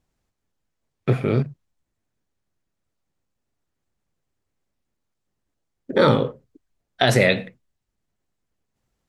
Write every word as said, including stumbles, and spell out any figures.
Ujú. No, o sea,